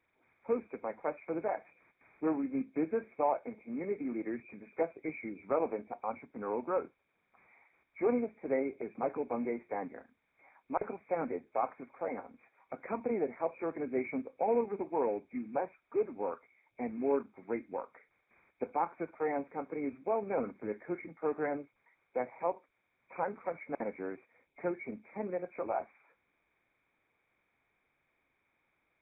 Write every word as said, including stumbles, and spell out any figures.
host of My Quest for the Best, where we meet business, thought, and community leaders to discuss issues relevant to entrepreneurial growth. Joining us today is Michael Bungay-Stanier. Michael founded Box of Crayons, a company that helps organizations all over the world do less good work and more great work. The Box of Crayons company is well known for their coaching programs that help time crunch managers coach in ten minutes or less.